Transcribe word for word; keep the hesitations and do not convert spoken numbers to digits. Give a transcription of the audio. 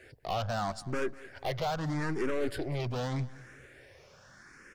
our house. But I got it in. It only took me a day.